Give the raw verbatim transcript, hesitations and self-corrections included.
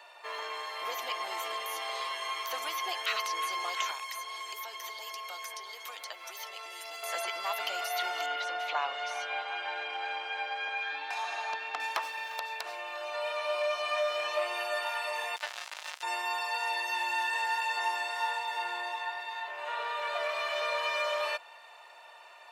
Rhythmic movements. The rhythmic patterns in my tracks evoke the ladybug's deliberate and rhythmic movements as it navigates through leaves and flowers.